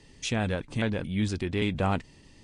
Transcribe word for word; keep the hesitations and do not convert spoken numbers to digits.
Shadat Kadat Usatid A.